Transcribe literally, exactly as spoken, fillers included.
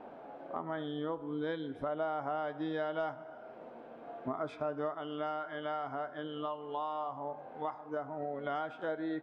ومن يضلل فلا هادي له، وأشهد أن لا إله إلا الله وحده لا شريك